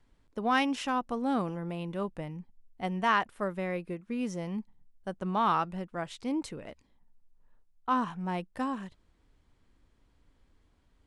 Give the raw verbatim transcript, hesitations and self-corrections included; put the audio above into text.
The wine shop alone remained open, and that for a very good reason, that the mob had rushed into it. Ah, my God!